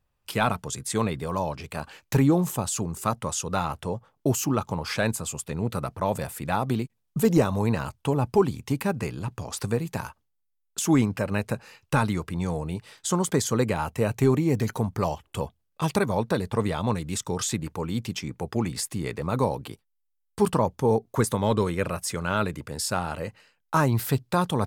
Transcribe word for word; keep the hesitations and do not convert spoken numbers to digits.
chiara posizione ideologica trionfa su un fatto assodato o sulla conoscenza sostenuta da prove affidabili, vediamo in atto la politica della post-verità. Su Internet tali opinioni sono spesso legate a teorie del complotto, altre volte le troviamo nei discorsi di politici populisti e demagoghi. Purtroppo questo modo irrazionale di pensare ha infettato la